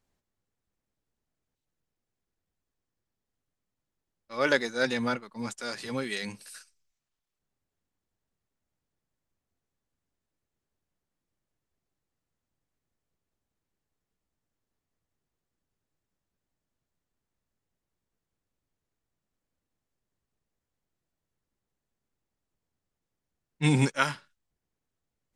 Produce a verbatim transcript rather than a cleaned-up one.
Hola, ¿qué tal, ya Marco? ¿Cómo estás? Yo muy bien. Mm, Ah,